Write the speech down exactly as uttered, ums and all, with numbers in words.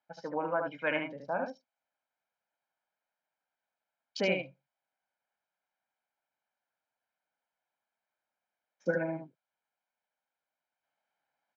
se vuelva diferente, ¿sabes? Sí, sí.